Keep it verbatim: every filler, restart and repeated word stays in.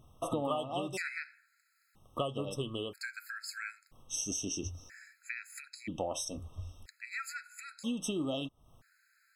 What's going glad on? You're glad your teammate. Through the first round. Yeah, fuck you, Boston. You too, right?